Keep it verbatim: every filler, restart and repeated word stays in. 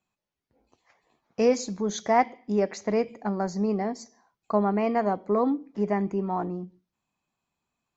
És buscat i extret en les mines com a mena de plom i d'antimoni.